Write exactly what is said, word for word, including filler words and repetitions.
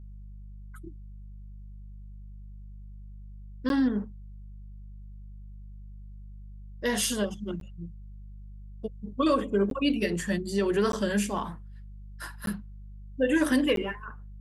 嗯，哎，是的，是的，是的，我有学过一点拳击，我觉得很爽，对，就是很解压。